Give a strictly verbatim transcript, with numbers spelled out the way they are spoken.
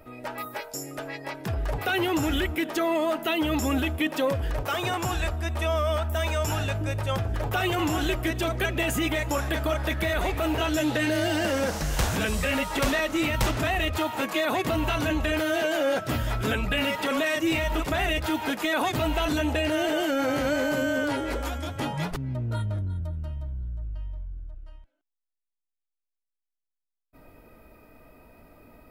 ताइयों मुल्क चों ताइयों मुल्क चों ताइयों मुल्क चों ताइयों मुल्क चों ताइयों मुल्क चों कड्डे सीगे कुट कुट के हो बंदा लंडन लंडन चों ले जिए तू पैरे चुक के हो बंदा लंडन लंडन चों ले जिए तू पैरे चुक के हो बंदा लंडन।